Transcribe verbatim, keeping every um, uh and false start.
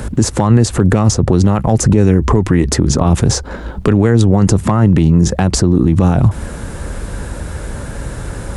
This fondness for gossip was not altogether appropriate to his office, but where's one to find beings absolutely vile?